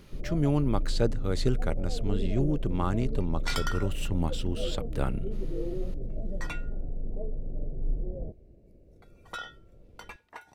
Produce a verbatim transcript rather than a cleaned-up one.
چھُ میون مقصد حٲصل کرنس منز یوٗت معنے تہٕ مقصد روٚس محسوس سپدان۔